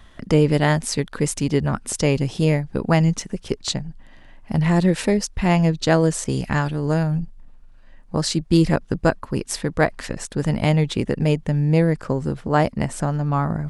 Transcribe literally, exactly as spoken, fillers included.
David answered Christy did not stay to hear, but went into the kitchen, and had her first pang of jealousy out alone, while she beat up the buckwheats for breakfast with an energy that made them miracles of lightness on the morrow.